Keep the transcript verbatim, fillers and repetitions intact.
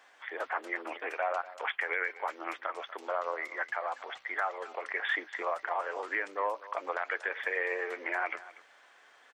ciudad también nos degrada, pues que bebe cuando no está acostumbrado y acaba pues tirado en cualquier sitio, acaba devolviendo, cuando le apetece mear